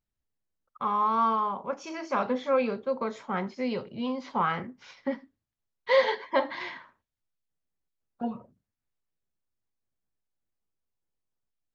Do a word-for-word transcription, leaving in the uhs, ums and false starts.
哦，我其实小的时候有坐过船，就是有晕船。我